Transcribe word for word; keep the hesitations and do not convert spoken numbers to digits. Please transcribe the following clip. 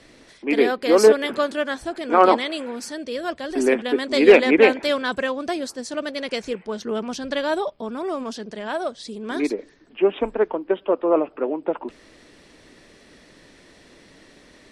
Mire, Creo que es le... un encontronazo que no, no tiene no. ningún sentido, alcalde. Le... Simplemente mire, yo le mire. planteo una pregunta y usted solo me tiene que decir, pues lo hemos entregado o no lo hemos entregado, sin más. Mire, yo siempre contesto a todas las preguntas que usted...